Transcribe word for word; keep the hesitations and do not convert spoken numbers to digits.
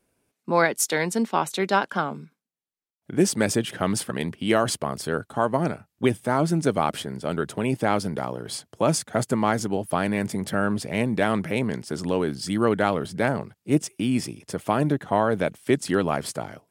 More at stearns and foster dot com. This message comes from N P R sponsor Carvana. With thousands of options under twenty thousand dollars, plus customizable financing terms and down payments as low as zero dollars down, it's easy to find a car that fits your lifestyle.